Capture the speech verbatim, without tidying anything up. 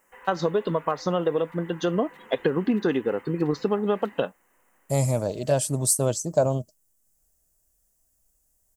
কাজ হবে তোমার পার্সোনাল ডেভেলপমেন্টের জন্য একটা রুটিন তৈরি করা। তুমি কি বুঝতে পারছো ব্যাপারটা? হ্যাঁ হ্যাঁ ভাই, এটা আসলে বুঝতে পারছি। কারণ